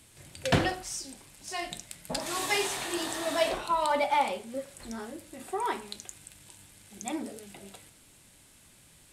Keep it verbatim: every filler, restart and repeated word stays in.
It looks... So, you're basically to make a hard egg. No, we're frying it. And then go into it.